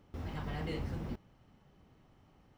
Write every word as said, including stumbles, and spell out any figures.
ไปทำไปแล้วเดือนครึ่ง